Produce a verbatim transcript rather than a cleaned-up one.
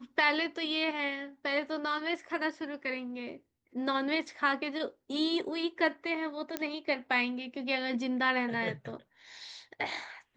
पहले तो ये है, पहले तो नॉनवेज खाना शुरू करेंगे। नॉनवेज खा के जो ई उई करते हैं वो तो नहीं कर पाएंगे, क्योंकि अगर जिंदा रहना है तो